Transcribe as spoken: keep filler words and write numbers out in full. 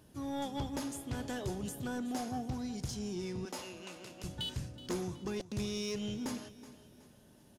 អូនស្នេហ៍តែអូនស្នេហ៍មួយជីវិតទោះបីមាន